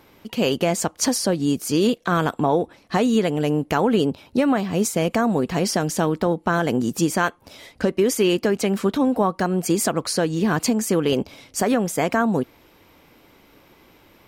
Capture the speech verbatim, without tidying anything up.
其嘅十七歲兒子阿勒姆喺二零零九年因為喺社交媒體上受到霸凌而自殺。佢表示對政府通過禁止十六歲以下青少年使用社交媒體